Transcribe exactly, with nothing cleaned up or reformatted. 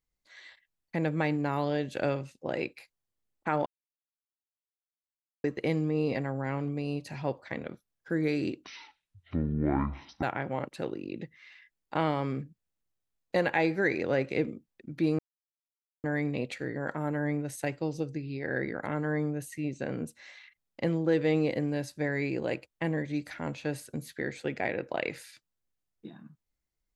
kind of my knowledge of like how within me and around me to help kind of create the life that I want to lead. Um, and I agree, like it being honoring nature, you're honoring the cycles of the year, you're honoring the seasons, and living in this very like energy conscious and spiritually guided life. Yeah.